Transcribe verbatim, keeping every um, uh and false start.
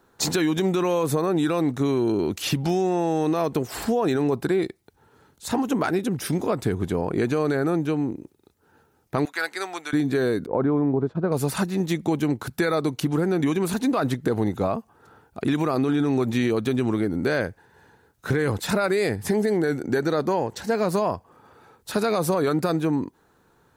진짜 요즘 들어서는 이런 그 기부나 어떤 후원 이런 것들이 사뭇 좀 많이 좀 준 것 같아요. 그죠? 예전에는 좀 방귀깨나 끼는 분들이 이제 어려운 곳에 찾아가서 사진 찍고 좀 그때라도 기부를 했는데 요즘은 사진도 안 찍대 보니까 일부러 안 올리는 건지 어쩐지 모르겠는데 그래요. 차라리 생색 내, 내더라도 찾아가서 찾아가서 연탄 좀